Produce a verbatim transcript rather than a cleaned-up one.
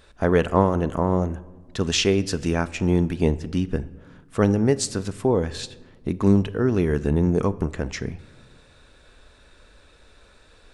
I read on and on, till the shades of the afternoon began to deepen, for in the midst of the forest it gloomed earlier than in the open country.